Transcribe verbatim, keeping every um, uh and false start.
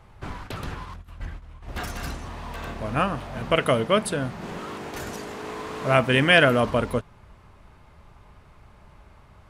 Pues nada, he aparcado el coche. La primera lo aparco.